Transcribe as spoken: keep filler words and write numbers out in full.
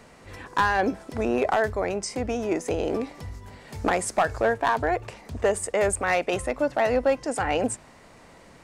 Um, we are going to be using my sparkler fabric. This is my Basic with Riley Blake Designs.